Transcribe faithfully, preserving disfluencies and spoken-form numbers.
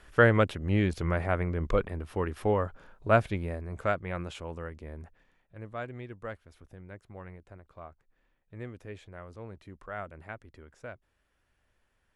very much amused at my having been put into forty-four, laughed again and clapped me on the shoulder again, and invited me to breakfast with him next morning at ten o'clock, an invitation I was only too proud and happy to accept.